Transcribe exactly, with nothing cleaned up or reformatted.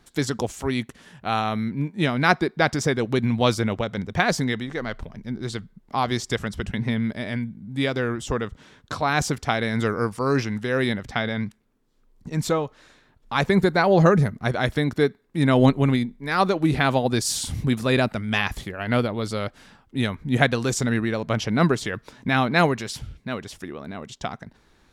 physical freak. Um, you know, not that not to say that Witten wasn't a weapon in the passing game, but you get my point. And there's an obvious difference between him and the other sort of class of tight ends or, or version, variant of tight end. And so I think that that will hurt him. I, I think that, you know, when, when we, now that we have all this, we've laid out the math here. I know that was a, you know, you had to listen to me read a bunch of numbers here. Now, now we're just, now we're just freewheeling. Now we're just talking.